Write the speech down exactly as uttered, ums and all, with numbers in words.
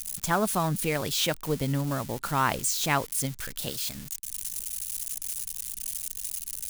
The telephone fairly shook with innumerable cries, shouts, imprecations.